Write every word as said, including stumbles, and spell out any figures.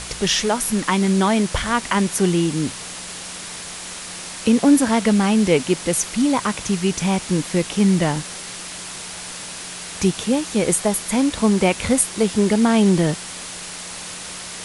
beschlossen, einen neuen Park anzulegen. In unserer Gemeinde gibt es viele Aktivitäten für Kinder. Die Kirche ist das Zentrum der christlichen Gemeinde.